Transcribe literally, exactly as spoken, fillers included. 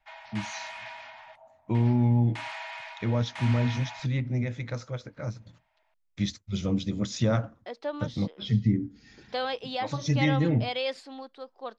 Isso. O, eu acho que o mais justo seria que ninguém ficasse com esta casa, visto que nos vamos divorciar, Então, portanto mas não faz sentido. então, e Não faz achas que sentido era, nenhum. era esse o mútuo acordo